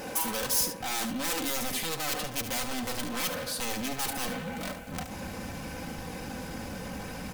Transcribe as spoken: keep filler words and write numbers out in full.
to this. Um, one is a tree relatively doesn't doesn't work, so you have to. Uh,